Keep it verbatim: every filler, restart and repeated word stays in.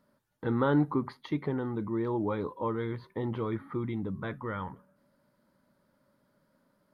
A man cooks chicken on the grill while others enjoy food in the background.